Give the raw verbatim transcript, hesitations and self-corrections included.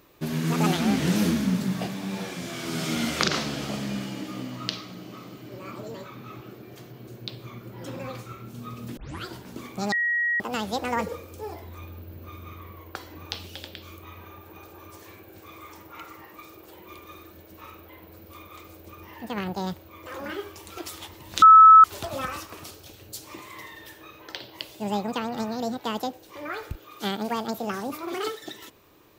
Cái này ghép nó luôn. Cái bàn kìa. Điều gì cũng cho anh, anh ấy đi hết trơn chứ. À anh quên, anh xin lỗi.